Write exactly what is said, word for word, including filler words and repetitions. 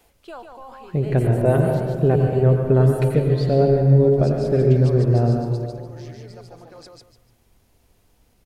En Canadá, la Pinot Blanc es usada a menudo para hacer vino velado.